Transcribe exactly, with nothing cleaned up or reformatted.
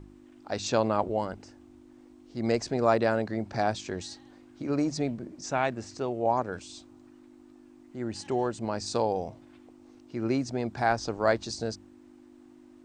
I shall not want. He makes me lie down in green pastures. He leads me beside the still waters. He restores my soul. He leads me in paths of righteousness